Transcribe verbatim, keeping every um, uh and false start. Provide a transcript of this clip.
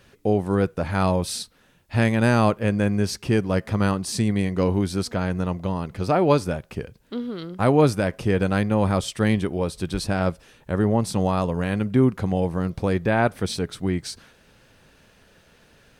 over at the house hanging out, and then this kid like come out and see me and go, who's this guy? And then I'm gone. Because I was that kid. Mm-hmm. I was that kid, and I know how strange it was to just have every once in a while a random dude come over and play dad for six weeks.